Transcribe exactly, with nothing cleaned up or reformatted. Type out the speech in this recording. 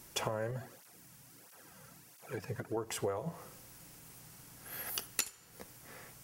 time, but I think it works well.